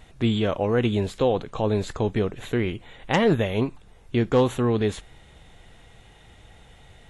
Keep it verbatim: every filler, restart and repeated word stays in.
the uh, already installed Collins Cobuild three, and then you go through this